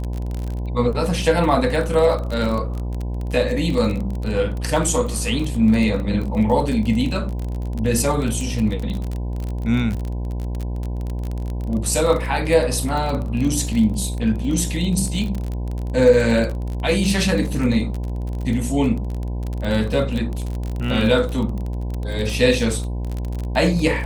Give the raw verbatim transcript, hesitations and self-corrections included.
لما بدأت أشتغل مع دكاترة آه، تقريبا آه، خمسة وتسعين في المية من الأمراض الجديدة بسبب السوشيال ميديا، امم وبسبب حاجة اسمها بلو سكرينز. البلو سكرينز دي آه، أي شاشة إلكترونية، تليفون، آه، تابلت، آه، امم لابتوب، آه، شاشة، أي